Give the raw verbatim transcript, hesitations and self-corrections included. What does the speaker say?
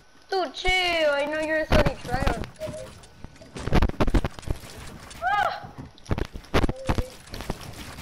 Dude, chill. I know you're studying trying.